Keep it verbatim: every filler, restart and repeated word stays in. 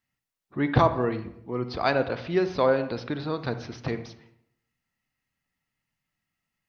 Recovery wurde zu einer der vier Säulen des Gesundheitssystems.